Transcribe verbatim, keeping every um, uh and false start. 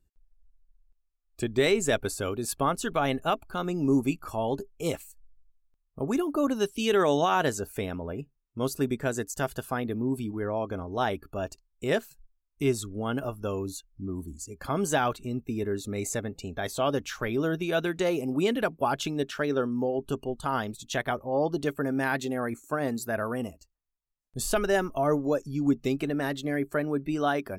Today's episode is sponsored by an upcoming movie called If. Well, we don't go to the theater a lot as a family, mostly because it's tough to find a movie we're all going to like, but If is one of those movies. It comes out in theaters May seventeenth. I saw the trailer the other day, and we ended up watching the trailer multiple times to check out all the different imaginary friends that are in it. Some of them are what you would think an imaginary friend would be like, an